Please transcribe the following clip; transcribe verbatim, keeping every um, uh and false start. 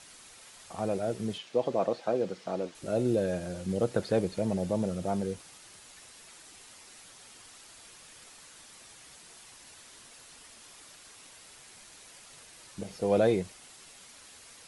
على الاقل مش باخد على الراس حاجه، بس على الاقل آه، مرتب ثابت، فاهم؟ انا ضامن انا بعمل ايه. بس هو قليل.